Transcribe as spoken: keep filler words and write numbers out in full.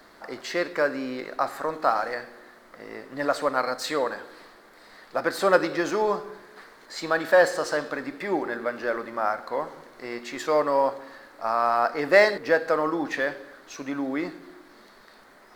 e cerca di affrontare eh, nella sua narrazione. La persona di Gesù si manifesta sempre di più nel Vangelo di Marco e ci sono uh, eventi che gettano luce su di lui,